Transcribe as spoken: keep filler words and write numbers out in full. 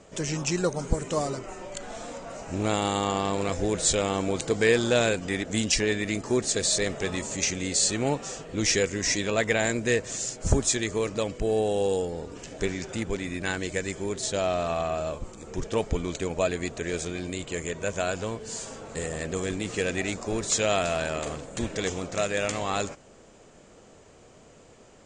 Gingillo con Portoala. Una, una corsa molto bella, di, vincere di rincorsa è sempre difficilissimo, lui ci è riuscito alla grande, forse ricorda un po' per il tipo di dinamica di corsa purtroppo l'ultimo palio vittorioso del Nicchia che è datato, eh, dove il Nicchia era di rincorsa, eh, tutte le contrade erano alte.